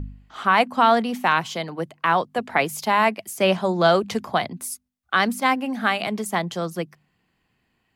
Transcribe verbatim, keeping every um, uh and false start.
High-quality fashion without the price tag. Say hello to Quince. I'm snagging high-end essentials like